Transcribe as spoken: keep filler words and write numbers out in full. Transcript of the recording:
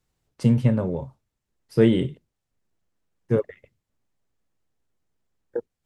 今天的我，所以对